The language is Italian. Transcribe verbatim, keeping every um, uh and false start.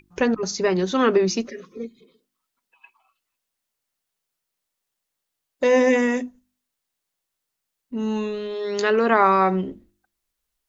Prendo lo stipendio, sono una babysitter. Eh, mm, allora,